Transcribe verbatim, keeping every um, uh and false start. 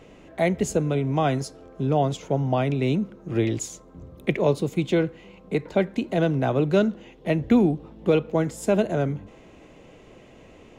anti-submarine mines launched from mine-laying rails. It also featured a thirty millimeter naval gun and two twelve point seven millimeter